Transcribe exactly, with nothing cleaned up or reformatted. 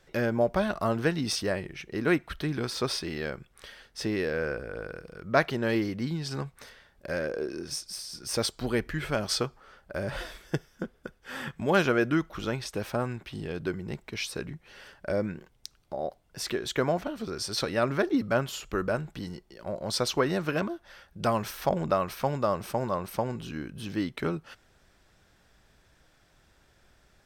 Euh, mon père enlevait les sièges. Et là, écoutez, là, ça, c'est... Euh, c'est euh, back in the eighties, là. Euh, ça se pourrait plus faire ça. Euh, moi, j'avais deux cousins, Stéphane puis euh, Dominique, que je salue. Euh, on, ce, que, ce que mon frère faisait, c'est ça. Il enlevait les bancs de Superband, puis on, on s'assoyait vraiment dans le fond, dans le fond, dans le fond, dans le fond du, du véhicule.